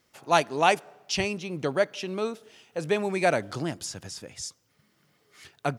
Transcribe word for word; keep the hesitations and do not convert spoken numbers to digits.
like life-changing direction moves has been when we got a glimpse of his face. A